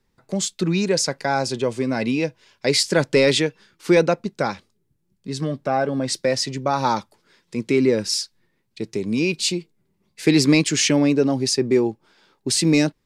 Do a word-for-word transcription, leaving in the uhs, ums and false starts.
construir essa casa de alvenaria, a estratégia foi adaptar. Eles montaram uma espécie de barraco. Tem telhas de eternite. Felizmente o chão ainda não recebeu o cimento.